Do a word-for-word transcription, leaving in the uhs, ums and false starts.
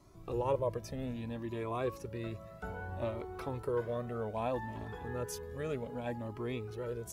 a lot of opportunity in everyday life to be a conqueror, wanderer, wild man, and that's really what Ragnar brings, right? It's